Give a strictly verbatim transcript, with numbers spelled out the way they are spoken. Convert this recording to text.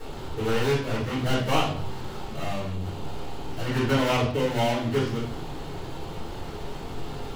the way it is, I think, had fun. Um, I think there's been a lot of stonewalling because of the